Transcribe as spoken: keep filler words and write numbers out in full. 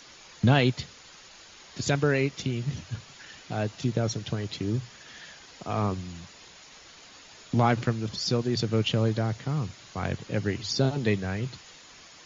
night, December eighteenth, uh, twenty twenty-two, um, live from the facilities of Ocelli dot com, live every Sunday night.